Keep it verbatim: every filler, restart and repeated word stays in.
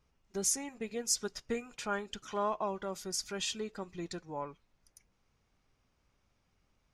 The scene begins with Ping trying to claw out of his freshly completed wall.